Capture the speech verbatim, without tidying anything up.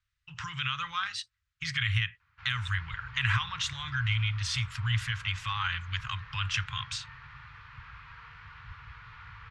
proven otherwise, he's going to hit everywhere. And how much longer do you need to see three fifty-five with a bunch of pumps?